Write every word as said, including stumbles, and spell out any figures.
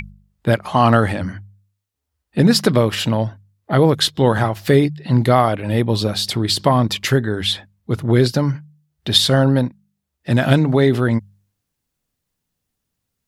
that honor Him. In this devotional, I will explore how faith in God enables us to respond to triggers with wisdom, discernment, and unwavering